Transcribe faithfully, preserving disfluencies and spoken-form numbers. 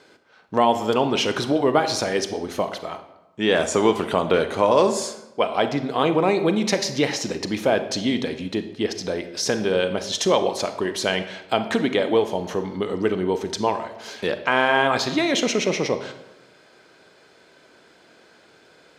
rather than on the show, because what we're about to say is what we fucked about. Yeah, so Wilfred can't do it because... Well, I didn't... I when I when you texted yesterday, to be fair to you, Dave, you did yesterday send a message to our WhatsApp group saying, um, could we get Wilf on from Riddle Me Wilfred tomorrow? Yeah. And I said, yeah, yeah, sure, sure, sure, sure, sure.